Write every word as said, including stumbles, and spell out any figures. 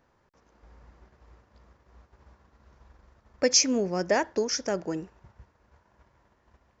почему вода тушит огонь